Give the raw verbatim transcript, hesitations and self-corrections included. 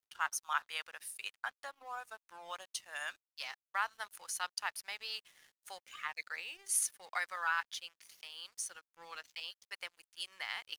types might be able to fit under more of a broader term. Yeah, rather than four subtypes, maybe four categories, for overarching themes, sort of broader themes, but then within that, it